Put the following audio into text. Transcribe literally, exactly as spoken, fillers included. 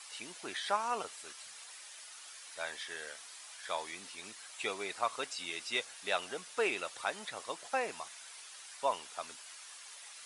婷会杀了自己，但是邵云婷却为他和姐姐两人备了盘缠和快马，放他们